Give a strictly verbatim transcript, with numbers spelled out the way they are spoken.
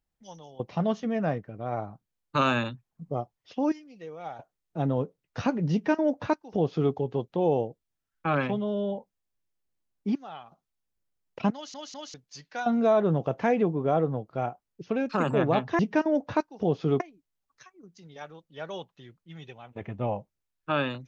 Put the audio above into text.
ものを楽しめないから、はい。なんかそういう意味では、あの、か時間を確保することと、はい。その、今、楽しむ時間があるのか、体力があるのか、それってこう、若い時間を確保する、若いうちにやろう、やろうっていう意味でもあるんだけど、はい。